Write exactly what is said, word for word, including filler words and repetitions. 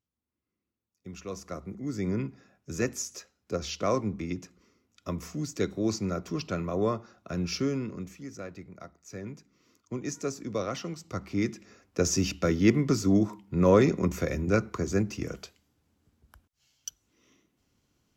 Im Schlossgarten Usingen setzt das Staudenbeet am Fuß der großen Natursteinmauer einen schönen und vielseitigen Akzent und ist das Überraschungspaket, das sich bei jedem Besuch neu und verändert präsentiert.